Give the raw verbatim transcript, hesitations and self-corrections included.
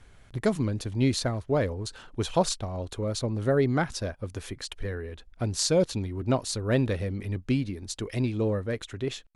The government of New South Wales was hostile to us on the very matter of the Fixed Period, and certainly would not surrender him in obedience to any law of extradition.